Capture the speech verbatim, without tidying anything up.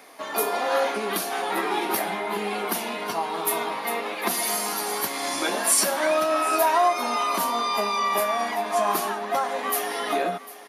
มันเธอแล้วมันควรต้องเดินจากไป